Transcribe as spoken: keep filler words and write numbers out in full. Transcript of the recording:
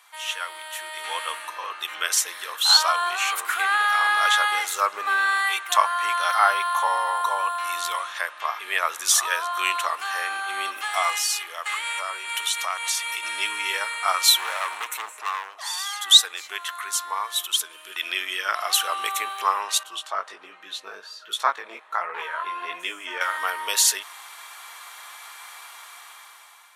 share with you the word of God, the message of salvation. In, and I shall be examining a topic that I call God is your helper. Even as this year is going to an end, even as you are preparing to start a new year, as we are making plans to celebrate Christmas, to celebrate the new year, as we are making plans to start a new business, to start a new career in the new year, my message